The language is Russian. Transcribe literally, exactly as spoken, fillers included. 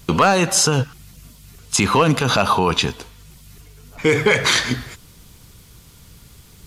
улыбается, тихонько хохочет.